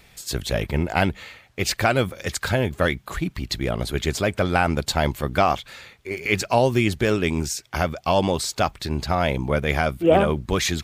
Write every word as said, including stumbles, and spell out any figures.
have taken, and it's kind of it's kind of very creepy, to be honest with you. It's like the land that time forgot. It's all these buildings have almost stopped in time, where they have yeah. you know bushes